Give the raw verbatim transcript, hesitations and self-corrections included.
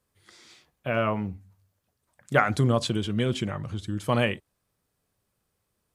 Um, ja, en toen had ze dus een mailtje naar me gestuurd van... hey,